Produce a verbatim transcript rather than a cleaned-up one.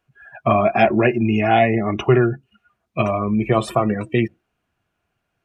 uh, at Right in the Eye on Twitter. Um, you can also find me on Facebook.